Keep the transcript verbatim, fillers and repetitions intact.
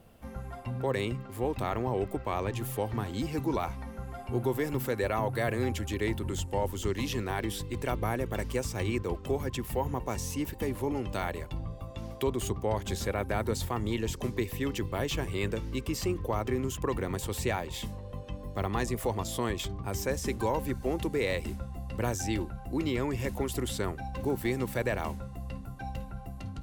Porém, voltaram a ocupá-la de forma irregular. O governo federal garante o direito dos povos originários e trabalha para que a saída ocorra de forma pacífica e voluntária. Todo o suporte será dado às famílias com perfil de baixa renda e que se enquadrem nos programas sociais. Para mais informações, acesse gov ponto br. Brasil, União e Reconstrução, Governo Federal.